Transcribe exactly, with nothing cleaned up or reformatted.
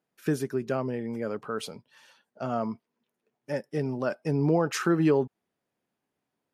physically dominating the other person. Um, in, in more trivial